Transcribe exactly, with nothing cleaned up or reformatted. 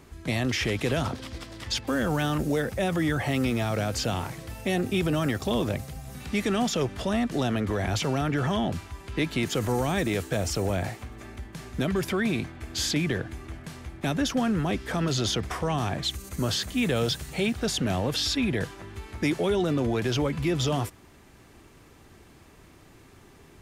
and shake it up. Spray around wherever you're hanging out outside, and even on your clothing. You can also plant lemongrass around your home. It keeps a variety of pests away. Number three. Cedar. Now this one might come as a surprise. Mosquitoes hate the smell of cedar. The oil in the wood is what gives off